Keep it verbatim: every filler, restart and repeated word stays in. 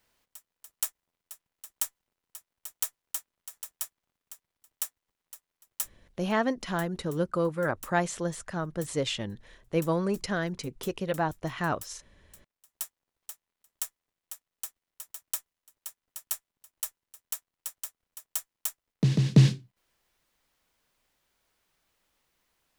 They haven't time to look over a priceless composition. They've only time to kick it about the house.